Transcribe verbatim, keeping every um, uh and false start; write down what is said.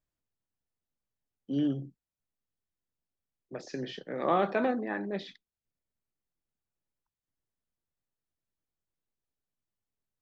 مم. بس مش اه تمام يعني ماشي.